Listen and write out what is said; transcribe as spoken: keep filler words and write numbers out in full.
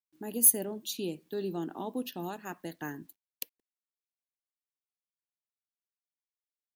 مگه سرم چیه؟ دو لیوان آب و چهار حبه قند.